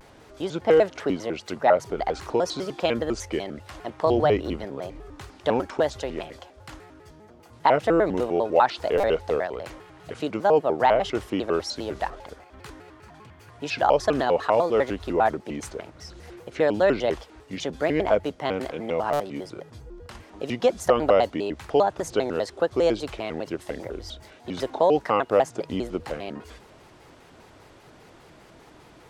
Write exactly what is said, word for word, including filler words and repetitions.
Use a pair of tweezers to grasp it as close as you can to the skin and pull away evenly. Don't twist or yank. After removal, wash the area thoroughly. If you develop a rash or fever, see your doctor. You should also know how allergic you are to bee stings. If you're allergic, you should bring an EpiPen and know how to use it. If you get stung by a bee, pull out the stinger as quickly as you can with your fingers. Use a cold compress to ease the pain.